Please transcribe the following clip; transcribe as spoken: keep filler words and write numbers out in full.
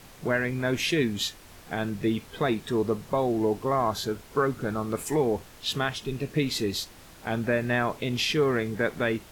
wearing no shoes, and the plate or the bowl or glass have broken on the floor, smashed into pieces, and they're now ensuring that they